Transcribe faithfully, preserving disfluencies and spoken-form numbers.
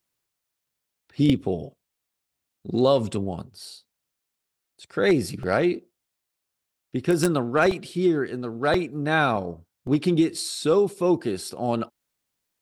people, loved ones. It's crazy, right? Because in the right here, in the right now, we can get so focused on